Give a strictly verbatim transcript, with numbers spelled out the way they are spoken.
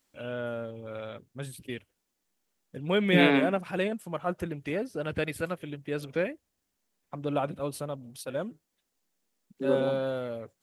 آه ماجستير. المهم يعني امم انا حاليا في مرحله الامتياز، انا تاني سنه في الامتياز بتاعي. الحمد لله عدت اول سنه بسلام. يلا. آه